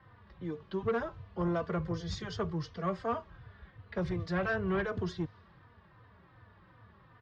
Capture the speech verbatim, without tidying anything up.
i octubre, on la preposició s'apostrofa, que fins ara no era possible.